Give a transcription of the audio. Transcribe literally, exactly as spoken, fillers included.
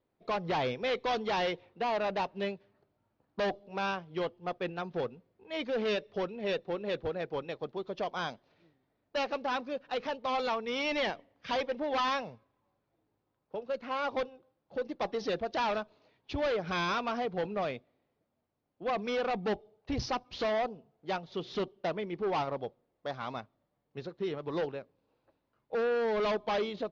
ก้อนใหญ่เมฆก้อนใหญ่ได้ระดับหนึ่งตกมาหยดมาเป็นน้ำฝนนี่คือเหตุผลเหตุผลเหตุผลเหตุผลเนี่ยคนพุทธเขาชอบอ้างแต่คำถามคือไอ้ขั้นตอนเหล่านี้เนี่ยใครเป็นผู้วางผมเคยท้าคนคนที่ปฏิเสธพระเจ้านะช่วยหามาให้ผมหน่อยว่ามีระบบที่ซับซ้อนอย่างสุดๆแต่ไม่มีผู้วางระบบไปหามามีสักที่ไหมบนโลกเนี่ยโอ้เราไปส